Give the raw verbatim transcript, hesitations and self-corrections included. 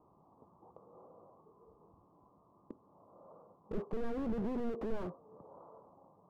Установи будильник на